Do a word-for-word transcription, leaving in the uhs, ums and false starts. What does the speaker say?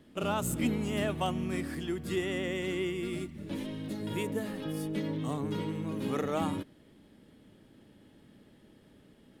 разгневанных людей. Видать, он враг.